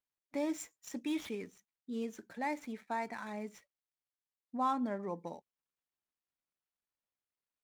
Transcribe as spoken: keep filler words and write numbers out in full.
This species is classified as vulnerable.